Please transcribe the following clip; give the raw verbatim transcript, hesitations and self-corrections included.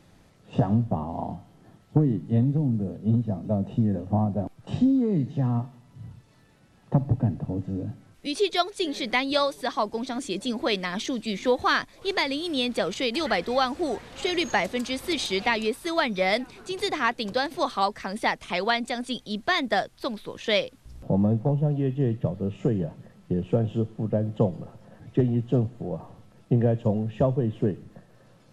想法哦，会严重的影响到企业的发展。企业家他不敢投资。语气中尽是担忧。四号工商协进会拿数据说话，一百零一年缴税六百多万户，税率百分之四十，大约四万人。金字塔顶端富豪扛下台湾将近一半的综所税。我们工商业界缴的税啊，也算是负担重了。建议政府啊，应该从消费税